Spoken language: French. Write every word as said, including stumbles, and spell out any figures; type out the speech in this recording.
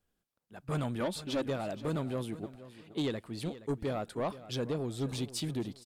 La bonne ambiance, j'adhère à la bonne ambiance du groupe. Et il y a la cohésion opératoire, j'adhère aux objectifs de l'équipe.